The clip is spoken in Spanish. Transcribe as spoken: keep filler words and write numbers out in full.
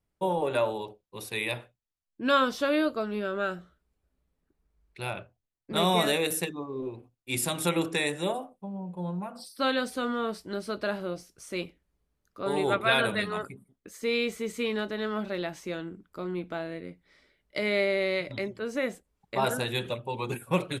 Hola, vos, vos seguías. No, yo vivo con mi mamá. Claro. Me No, quedo. debe ser. ¿Y son solo ustedes dos como, como hermanos? Solo somos nosotras dos, sí. Con mi Oh, papá no claro, me tengo. imagino. Sí, sí, sí, no tenemos relación con mi padre. Eh, entonces, Pasa, entonces, yo tampoco tengo